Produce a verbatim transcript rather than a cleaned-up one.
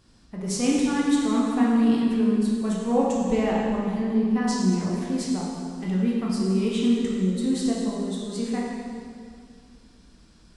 At the same time, strong family influence was brought to bear upon Henry Casimir of Friesland, and a reconciliation between the two stepbrothers was effected.